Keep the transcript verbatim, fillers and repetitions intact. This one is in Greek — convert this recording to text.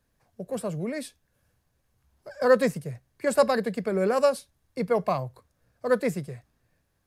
Ο Κώστας Γουλής ρωτήθηκε ποιος θα πάρει το κύπελλο Ελλάδας, είπε ο ΠΑΟΚ. Ρωτήθηκε